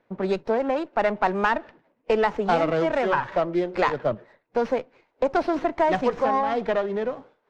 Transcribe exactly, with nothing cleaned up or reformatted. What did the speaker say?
un proyecto de ley para empalmar en la siguiente rebaja. También, claro. Entonces, estos son cerca de cinco... ¿La Fuerza Armada y Carabineros?